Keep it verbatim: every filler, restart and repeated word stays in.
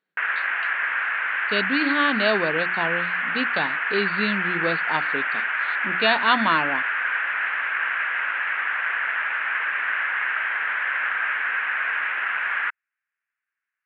Kedu ihe a na-ewerekarị dịka ezi nri West Africa nke a maara